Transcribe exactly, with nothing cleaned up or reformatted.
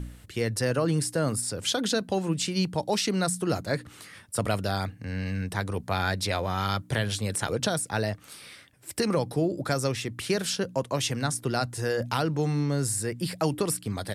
Piecy Rolling Stones wszakże powrócili po osiemnastu latach. Co prawda mm, ta grupa działa prężnie cały czas, ale w tym roku ukazał się pierwszy od osiemnastu lat album z ich autorskim materiałem.